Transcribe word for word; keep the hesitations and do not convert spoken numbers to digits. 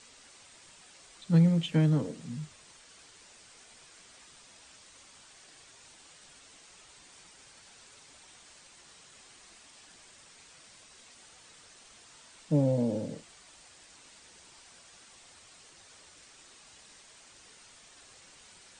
つなぎも嫌いなの？ああ。